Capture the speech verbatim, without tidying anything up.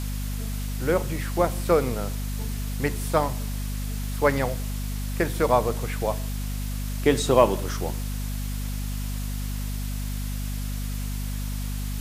L'heure du choix sonne. Médecins, soignants, quel sera votre choix? Quel sera votre choix?